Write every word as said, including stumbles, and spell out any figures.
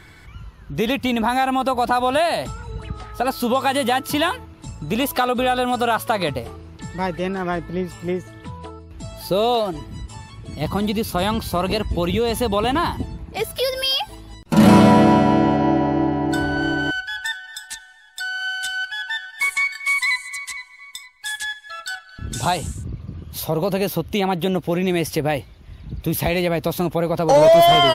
দিলি টিন ভাঙার মতো কথা বলে। শালা শুভ কাজে যাচ্ছিলাম, দিলিস কালো বিড়ালের মতো রাস্তা কেটে। ভাই দে না ভাই, প্লিজ প্লিজ। শোন, এখন যদি স্বয়ং স্বর্গের পরিও এসে বলে না, এক্সকিউজ মি, ভাই স্বর্গ থেকে সত্যি আমার জন্য পরি নেমে এসছে ভাই, তুই সাইডে যা ভাই, তোর সঙ্গে পরে কথা বলবো, তুই সাইডে।